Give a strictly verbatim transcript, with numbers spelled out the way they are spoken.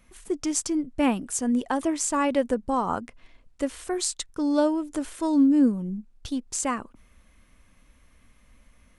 Off the distant banks on the other side of the bog, the first glow of the full moon peeps out.